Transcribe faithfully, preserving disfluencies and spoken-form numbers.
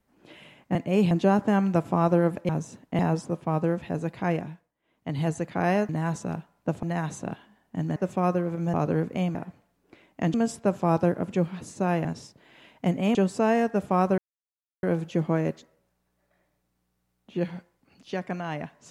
And Ahaz, Jotham the father of Ahaz, Ahaz the father of Hezekiah, and Hezekiah Manasseh the Manasseh, and the father of the father of Amah, and Amos the father of Josias, and Am- Josiah the father of Jehoiach, Je- Jeconiah.